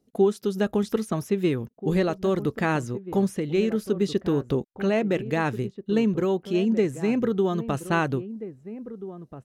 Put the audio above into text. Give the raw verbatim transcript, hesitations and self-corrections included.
Custos da construção civil. O relator do caso, conselheiro substituto Kleber Gave, lembrou que em dezembro do ano passado,